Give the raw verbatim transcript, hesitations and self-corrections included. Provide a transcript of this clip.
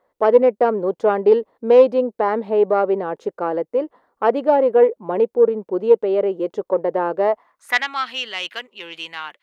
பதினெட்டாம் நூற்றாண்டில் மெய்டிங் பாம்ஹெய்பாவின் ஆட்சிக் காலத்தில் அதிகாரிகள் மணிப்பூரின் புதிய பெயரை ஏற்றுக்கொண்டதாக சனமாஹி லைகன் எழுதினார்.